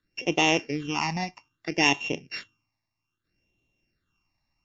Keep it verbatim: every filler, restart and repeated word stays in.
about Islamic adoptions.